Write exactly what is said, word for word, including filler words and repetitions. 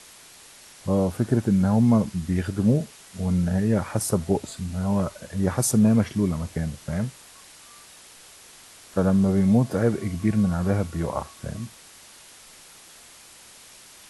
اه فكرة ان هما بيخدموه، وان هي حاسة ببؤس، ان هو هي حاسة ان هي مشلولة مكانه، فاهم؟ فلما بيموت عبء كبير من عليها بيقع، فاهم؟